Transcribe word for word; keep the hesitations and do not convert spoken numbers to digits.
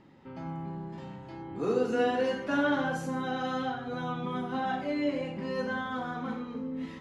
गुजरता सा लम्हा एक दामन